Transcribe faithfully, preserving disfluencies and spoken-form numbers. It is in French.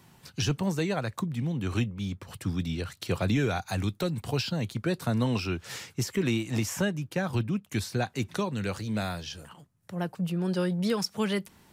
Je pense d'ailleurs à la Coupe du monde de rugby, pour tout vous dire, qui aura lieu à, à l'automne prochain et qui peut être un enjeu. Est-ce que les, les syndicats redoutent que cela écorne leur image ? Alors, pour la Coupe du monde de rugby, on se projette